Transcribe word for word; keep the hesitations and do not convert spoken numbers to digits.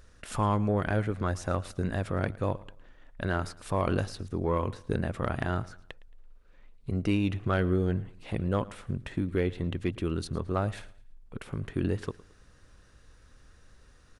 far more out of myself than ever I got, and ask far less of the world than ever I asked. Indeed, my ruin came not from too great individualism of life, but from too little.